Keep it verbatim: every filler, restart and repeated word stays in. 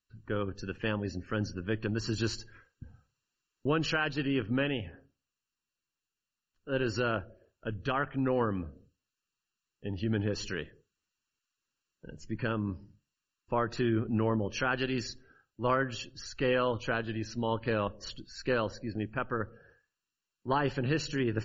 go to the families and friends of the victim. This is just one tragedy of many. That is a, a dark norm in human history. It's become far too normal. Tragedies, large scale, tragedies, small scale, scale, excuse me, pepper life and history. The